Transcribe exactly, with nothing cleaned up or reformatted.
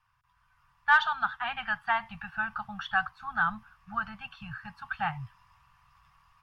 Da schon nach einiger Zeit die Bevölkerung stark zunahm, wurde die Kirche zu klein.